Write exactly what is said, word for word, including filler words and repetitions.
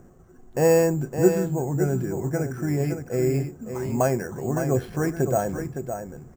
And this is what we're going to do. We're going to create a minor, but we're going to go straight to diamond.